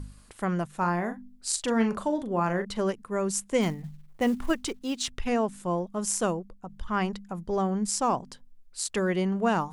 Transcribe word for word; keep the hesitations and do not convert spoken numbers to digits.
from the fire, stir in cold water till it grows thin. Then put to each pailful of soap a pint of blown salt. Stir it in well.